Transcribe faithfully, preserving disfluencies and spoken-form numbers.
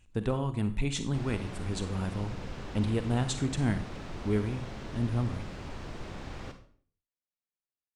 The dog impatiently waited for his arrival, and he at last returned, weary and hungry.